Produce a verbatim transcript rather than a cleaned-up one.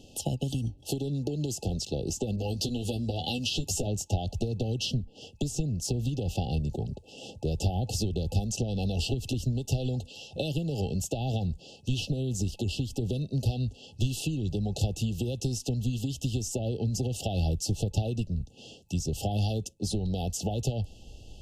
zwei Berlin. Für den Bundeskanzler ist der neunte November ein Schicksalstag der Deutschen bis hin zur Wiedervereinigung. Der Tag, so der Kanzler in einer schriftlichen Mitteilung, erinnere uns daran, wie schnell sich Geschichte wenden kann, wie viel Demokratie wert ist und wie wichtig es sei, unsere Freiheit zu verteidigen. Diese Freiheit, so Merz weiter,